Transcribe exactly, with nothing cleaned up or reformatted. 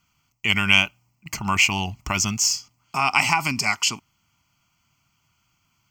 internet commercial presence? Uh, I haven't actually.